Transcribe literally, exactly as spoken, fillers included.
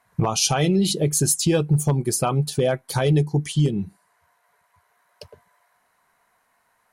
Wahrscheinlich existierten vom Gesamtwerk keine Kopien.